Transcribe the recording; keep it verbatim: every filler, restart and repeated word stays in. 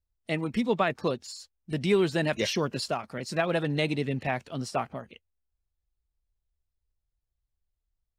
And when people buy puts, the dealers then have yeah. to short the stock, right? So that would have a negative impact on the stock market.